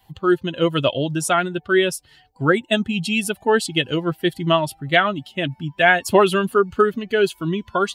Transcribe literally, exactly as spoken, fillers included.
improvement over the old design of the Prius. Great M P Gs, of course. You get over fifty miles per gallon. You can't beat that. As far as room for improvement goes, for me personally,